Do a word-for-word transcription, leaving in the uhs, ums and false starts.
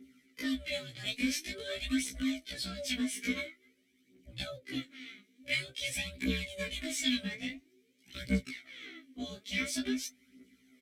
カンペを代出してまいりますので、承知ますから。どうか、病気全開になりまするまで、あなた、お気をそばし、